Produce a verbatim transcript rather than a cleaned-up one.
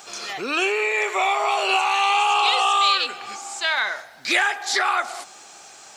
today. Leave her alone! Excuse me, sir. Get your